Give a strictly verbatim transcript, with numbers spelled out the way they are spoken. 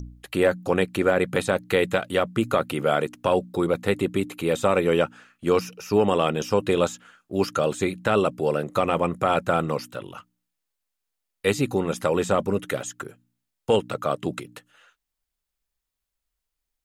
Konekivääripesäkkeitä ja pikakiväärit paukkuivat heti pitkiä sarjoja, jos suomalainen sotilas uskalsi tällä puolen kanavan päätään nostella. Esikunnasta oli saapunut käsky. Polttakaa tukit.